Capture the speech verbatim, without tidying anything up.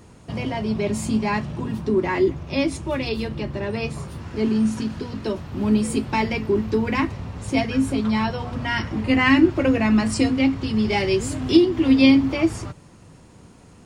de la diversidad cultural. Es por ello que a través del Instituto Municipal de Cultura se ha diseñado una gran programación de actividades incluyentes